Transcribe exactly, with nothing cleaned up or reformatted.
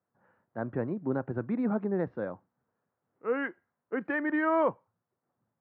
남편이 문 앞에서 미리 확인을 했어요. 에이, 에이 때밀이요.